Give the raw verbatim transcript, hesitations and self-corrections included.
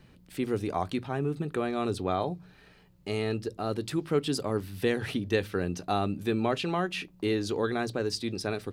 fever of the Occupy movement going on as well. And uh, the two approaches are very different. Um, the March and March is organized by the Student Senate for